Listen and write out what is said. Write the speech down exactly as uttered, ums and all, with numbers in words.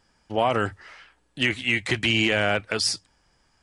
water, you you could be at a,